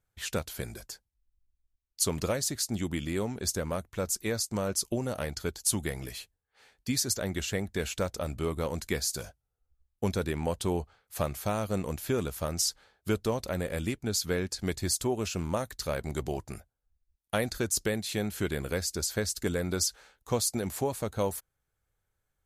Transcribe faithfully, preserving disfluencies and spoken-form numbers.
stattfindet. Zum dreißigsten Jubiläum ist der Marktplatz erstmals ohne Eintritt zugänglich. Dies ist ein Geschenk der Stadt an Bürger und Gäste. Unter dem Motto »Fanfaren und Firlefanz« wird dort eine Erlebniswelt mit historischem Markttreiben geboten. Eintrittsbändchen für den Rest des Festgeländes kosten im Vorverkauf